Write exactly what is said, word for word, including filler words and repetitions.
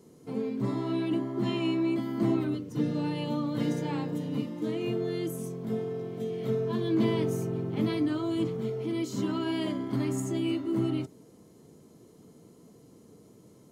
Lord, blame me for it. Do I always have to be blameless? I'm a mess, and I know it, and I show it, and I say, but would it